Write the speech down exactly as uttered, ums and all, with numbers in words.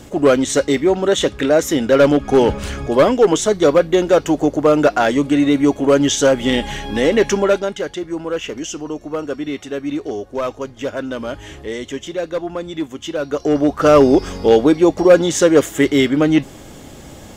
kulwanyisa ebyomurasha class endala muko kubanga omusajja abadde nga atuuka okubanga ayogerera ebyokulwanyisa bye naye ne tumulaga nti ate ebyomurasha bisobola okubanga bireetera biri okwakwa jahannama ekyo kiraga bumanyirivu kiraga obukaawu obw'ebyokulwanyisa byaffe ebimanyi